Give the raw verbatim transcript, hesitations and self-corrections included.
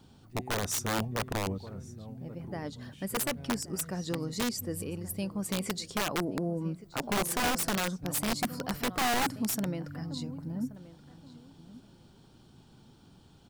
o coração vai para o outro. É verdade. Mas você sabe que os, os cardiologistas, eles têm consciência de que a, o, o, a condição emocional do paciente afeta muito o funcionamento cardíaco, né?